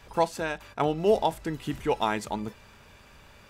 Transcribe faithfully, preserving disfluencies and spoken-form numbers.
crosshair and will more often keep your eyes on the